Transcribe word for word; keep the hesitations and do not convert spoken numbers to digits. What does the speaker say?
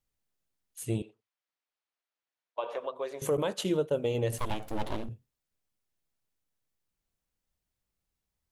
Sim. Pode ser uma coisa informativa também nessa leitura, né?